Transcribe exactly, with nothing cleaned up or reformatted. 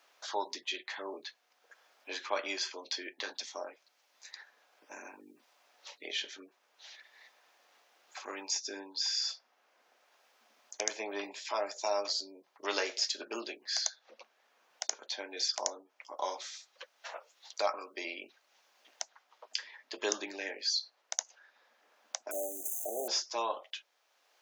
four digit code, which is quite useful to identify um, each of them. For instance, everything within five thousand relates to the buildings. If I turn this on or off, that will be the building layers. And I want to start